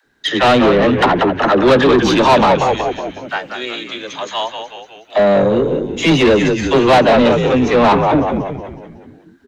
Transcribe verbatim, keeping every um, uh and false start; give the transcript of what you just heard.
史上有人打打过这个旗号吗？反对这个曹操。呃，具体的说实话咱也分清了。